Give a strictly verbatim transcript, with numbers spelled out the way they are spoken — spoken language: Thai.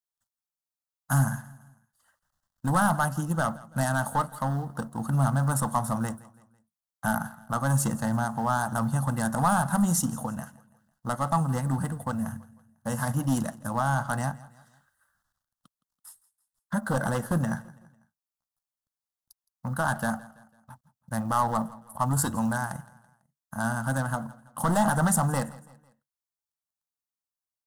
อ่าหรือว่าบางทีที่แบบในอนาคตเขาเติบโตขึ้นมาไม่ประสบความสำเร็จอ่าเราก็จะเสียใจมากเพราะว่าเรามีแค่คนเดียวแต่ว่าถ้ามีสี่คนเนี่ยเราก็ต้องเลี้ยงดูให้ทุกคนเนี่ยไปทางที่ดีแหละแต่ว่าคราวเนี้ยถ้าเกิดอะไรขึ้นเนี่ยมันก็อาจจะแบ่งเบาแบบความรู้สึกลงได้อ่าเข้าใจไหมครับคนแรกอาจจะไม่สำเร็จ